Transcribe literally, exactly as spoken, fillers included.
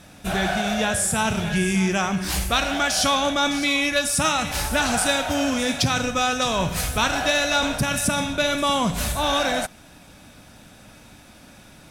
زندگی از سرگیرم بر مشامم میرسد لحظه بوی کربلا بر دلم ترسم به ما آرزو